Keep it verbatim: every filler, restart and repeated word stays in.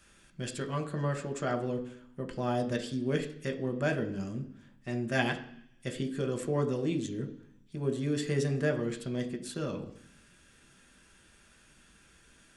Mister Uncommercial Traveler replied that he wished it were better known, and that, if he could afford the leisure, he would use his endeavors to make it so.